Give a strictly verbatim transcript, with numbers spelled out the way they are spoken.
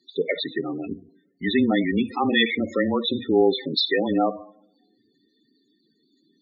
to execute on them, using my unique combination of frameworks and tools from scaling up